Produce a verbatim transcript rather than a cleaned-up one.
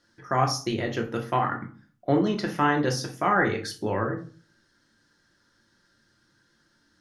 across the edge of the farm, only to find a safari explorer